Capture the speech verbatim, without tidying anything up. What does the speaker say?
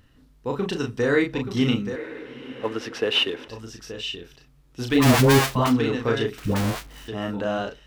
Welcome to the very beginning of the Success Shift. Of the Success Shift. This has been a very fun little project for me, and uh,